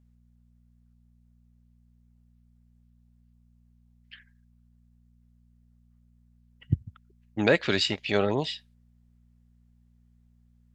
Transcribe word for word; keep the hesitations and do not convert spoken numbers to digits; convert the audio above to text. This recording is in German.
Merkwürdig irgendwie, oder nicht?